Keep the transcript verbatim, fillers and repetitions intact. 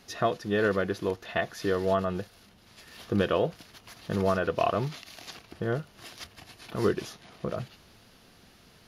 It's held together by this little tags here, one on the, the middle and one at the bottom here. Oh, where it is? Hold on.